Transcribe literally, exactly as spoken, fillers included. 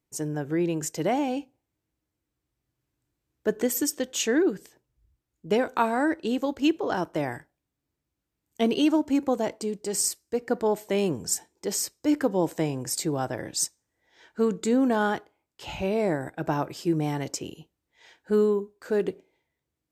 in the readings today. But this is the truth. There are evil people out there. And evil people that do despicable things, despicable things to others, who do not care about humanity, who could